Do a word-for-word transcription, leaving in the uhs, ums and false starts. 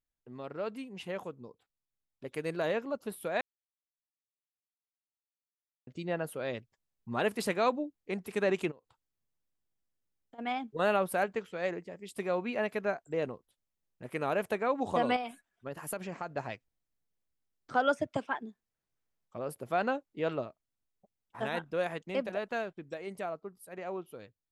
المرة دي مش هياخد نقطة، لكن اللي هيغلط في السؤال، سألتيني انا سؤال وما عرفتش اجاوبه، انت كده ليكي نقطة. تمام وانا لو سألتك سؤال انت عرفتيش تجاوبيه، انا كده ليا نقطة، لكن لو عرفت اجاوبه خلاص تمام ما يتحسبش لحد حاجة. خلاص اتفقنا. خلاص اتفقنا. يلا اتفقنا. هنعد واحد اتنين ابدأ. تلاتة، وتبدأي انت على طول تسألي اول سؤال.